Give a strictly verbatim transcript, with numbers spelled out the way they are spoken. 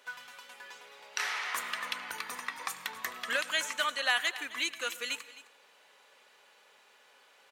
Le président de la République, Félix